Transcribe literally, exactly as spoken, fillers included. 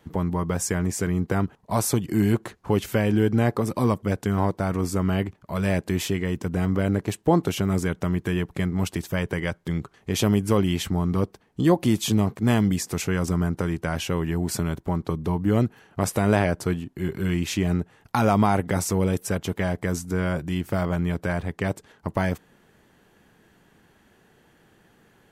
pontból beszélni szerintem. Az, hogy ők hogy fejlődnek, az alapvetően határozza meg a lehetőségeit a Denvernek, és pontosan azért, amit egyébként most itt fejtegettünk, és amit Zoli is mondott, Jokicnak nem biztos, hogy az a mentalitása, hogy huszonöt pontot dobjon, aztán lehet, hogy ő, ő is ilyen a la Marc Gasol egyszer csak elkezdi felvenni a terheket a pálya.